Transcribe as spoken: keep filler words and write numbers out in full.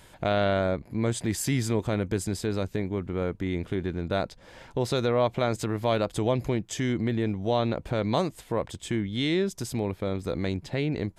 Uh, mostly seasonal kind of businesses, I think, would uh, be included in that. Also, there are plans to provide up to one point two million won per month for up to two years to smaller firms that maintain imp-